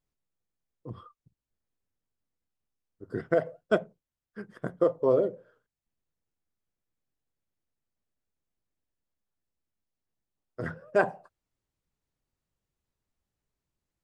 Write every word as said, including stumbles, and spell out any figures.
Joder.